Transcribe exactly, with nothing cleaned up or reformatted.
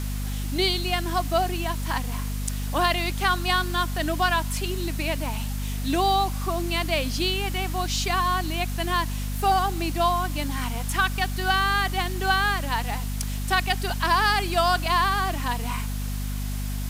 nyligen har börjat, Herre. Och Herre, hur kan vi annat än att bara tillbe dig, lovsjunga dig, ge dig vår kärlek den här förmiddagen, Herre. Tack att du är den du är, Herre. Tack att du är, jag är, Herre.